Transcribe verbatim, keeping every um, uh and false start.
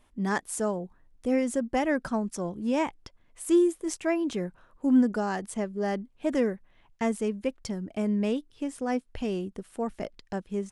Not so. There is a better counsel yet. Seize the stranger whom the gods have led hither as a victim, and make his life pay the forfeit of his